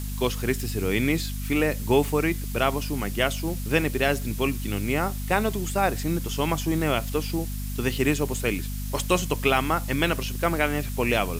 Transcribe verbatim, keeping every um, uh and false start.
χρήστης ηρωίνης, φίλε, go for it, μπράβο σου, μαγιά σου, δεν επηρεάζει την υπόλοιπη κοινωνία, κάνε ό,τι γουστάρεις, είναι το σώμα σου, είναι ο εαυτός σου, το διαχειρίζεσαι όπως θέλεις. Ωστόσο, το κλάμα, εμένα προσωπικά με κάνει να νιώθω πολύ άβολα.